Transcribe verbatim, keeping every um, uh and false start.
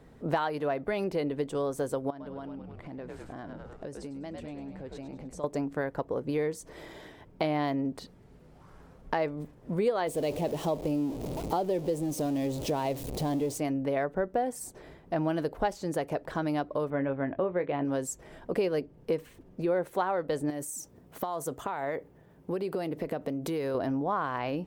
value do I bring to individuals as a one-to-one kind of, um, I was doing mentoring and coaching and consulting for a couple of years. And I realized that I kept helping other business owners drive to understand their purpose. And one of the questions that kept coming up over and over and over again was, okay, like if your flower business falls apart, what are you going to pick up and do and why?